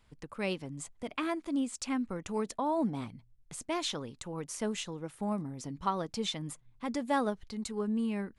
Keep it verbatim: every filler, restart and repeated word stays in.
with the Cravens that Anthony's temper towards all men, especially towards social reformers and politicians, had developed into a mere